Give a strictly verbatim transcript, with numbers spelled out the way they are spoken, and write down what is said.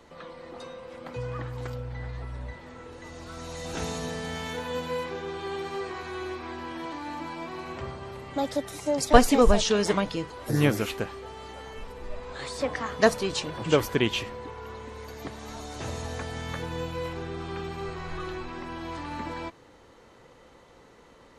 Спасибо большое за макет. Не за что. До встречи. До встречи.